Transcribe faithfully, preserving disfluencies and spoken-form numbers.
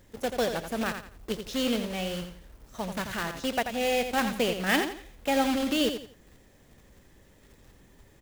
จะเปิดรับสมัครอีกที่หนึ่งในของสาขาที่ประเทศฝรั่งเศสมั้งแกลองดูดิ